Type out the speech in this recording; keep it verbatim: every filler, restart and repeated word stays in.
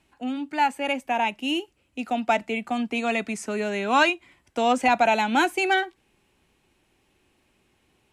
Un placer estar aquí y compartir contigo el episodio de hoy. Todo sea para la máxima.